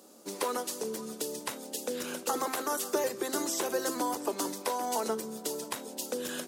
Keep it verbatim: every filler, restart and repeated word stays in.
Bona. I'm a man, I stay, been I'm shoveling more for my bona.